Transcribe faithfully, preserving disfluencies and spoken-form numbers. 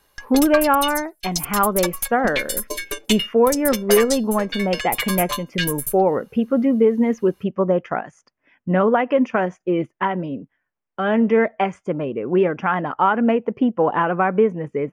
who they are and how they serve before you're really going to make that connection to move forward. People do business with people they trust. Know, like, and trust is, I mean, underestimated. We are trying to automate the people out of our businesses,